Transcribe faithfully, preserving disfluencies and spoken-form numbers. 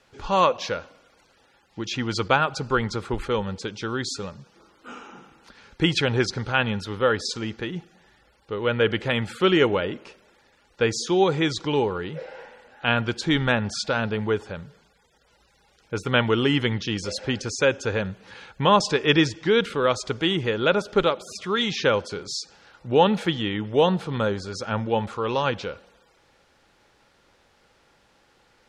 departure which he was about to bring to fulfillment at Jerusalem. Peter and his companions were very sleepy, but when they became fully awake, they saw his glory and the two men standing with him. As the men were leaving Jesus, Peter said to him, "Master, it is good for us to be here. Let us put up three shelters, one for you, one for Moses, and one for Elijah."